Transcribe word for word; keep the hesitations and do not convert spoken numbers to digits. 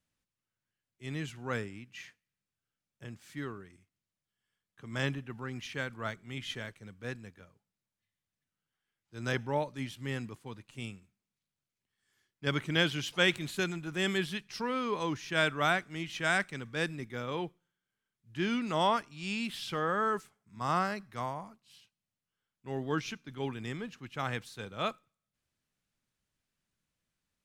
in his rage and fury, commanded to bring Shadrach, Meshach, and Abednego. Then they brought these men before the king. Nebuchadnezzar spake and said unto them, Is it true, O Shadrach, Meshach, and Abednego, do not ye serve my gods, nor worship the golden image which I have set up?